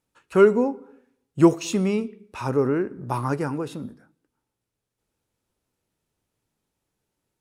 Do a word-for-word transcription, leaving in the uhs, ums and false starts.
결국 욕심이 바로를 망하게 한 것입니다.